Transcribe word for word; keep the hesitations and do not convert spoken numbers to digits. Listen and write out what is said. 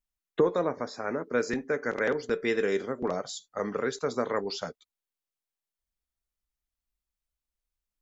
Tota la façana presenta carreus de pedra irregulars amb restes d'arrebossat.